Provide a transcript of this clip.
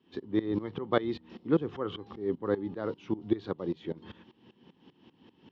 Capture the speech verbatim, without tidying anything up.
de nuestro país y los esfuerzos eh, por evitar su desaparición.